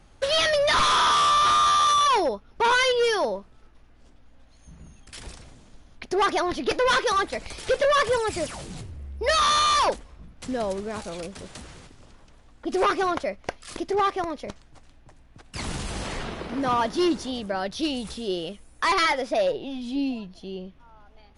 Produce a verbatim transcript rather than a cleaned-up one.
Damn it, no! Behind you! Get the rocket launcher, get the rocket launcher! Get the rocket launcher! No! No, we're gonna have to lose this. Get the rocket launcher! Get the rocket launcher! No, G G, bro, G G. I had to say G G.